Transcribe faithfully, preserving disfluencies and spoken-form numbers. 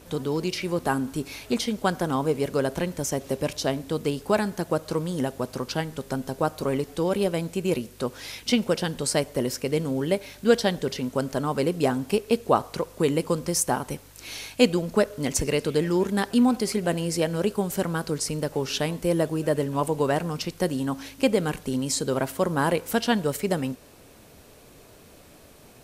dodici votanti, il cinquantanove virgola trentasette per cento dei quarantaquattromilaquattrocentottantaquattro elettori aventi diritto, cinquecentosette le schede nulle, duecentocinquantanove le bianche e quattro quelle contestate. E dunque, nel segreto dell'urna, i montesilvanesi hanno riconfermato il sindaco uscente alla guida del nuovo governo cittadino che De Martinis dovrà formare facendo affidamento